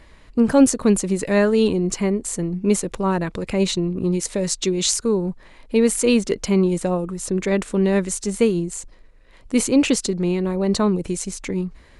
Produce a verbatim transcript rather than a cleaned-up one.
In consequence of his early, intense and misapplied application in his first Jewish school, he was seized at ten years old with some dreadful nervous disease. This interested me, and I went on with his history.